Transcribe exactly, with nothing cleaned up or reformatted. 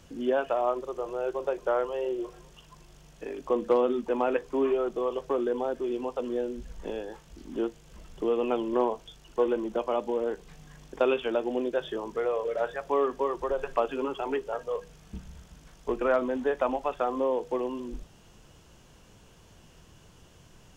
ya estaban tratando de contactarme y eh, con todo el tema del estudio, de todos los problemas que tuvimos también, eh, yo estuve con algunos problemitas para poder establecer la comunicación, pero gracias por, por, por el espacio que nos están brindando, porque realmente estamos pasando por un